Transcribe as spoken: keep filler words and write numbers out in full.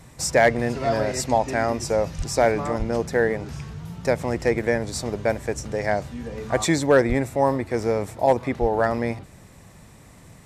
stagnant in a small town, so decided to join the military and definitely take advantage of some of the benefits that they have. I choose to wear the uniform because of all the people around me.